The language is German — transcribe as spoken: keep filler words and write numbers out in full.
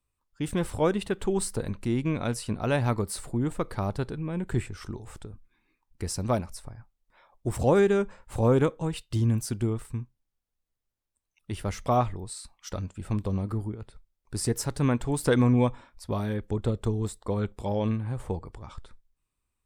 rief mir freudig der Toaster entgegen, als ich in aller Herrgottsfrühe verkatert in meine Küche schlurfte. Gestern Weihnachtsfeier. O Freude, Freude, euch dienen zu dürfen. Ich war sprachlos, stand wie vom Donner gerührt. Bis jetzt hatte mein Toaster immer nur zwei Buttertoast goldbraun hervorgebracht.